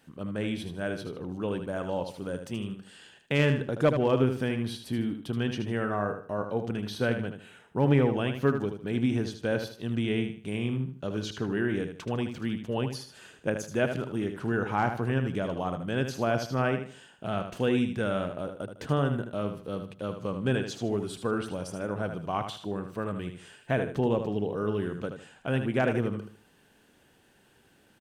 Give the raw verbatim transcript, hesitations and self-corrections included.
amazing. That is a, a really bad loss for that team. And a couple other things to, to mention here in our, our opening segment. Romeo Langford with maybe his best N B A game of his career. He had twenty-three points. That's definitely a career high for him. He got a lot of minutes last night. Uh, played uh, a, a ton of, of, of uh, minutes for the Spurs last night. I don't have the box score in front of me. Had it pulled up a little earlier, but I think we got to give him